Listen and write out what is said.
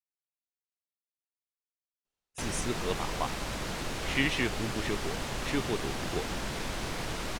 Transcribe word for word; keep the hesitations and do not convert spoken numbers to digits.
自私合法化，识是福不是祸，吃货躲不过。